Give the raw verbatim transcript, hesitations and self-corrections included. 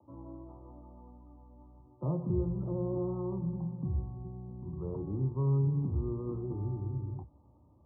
Ta thương em về đi với người.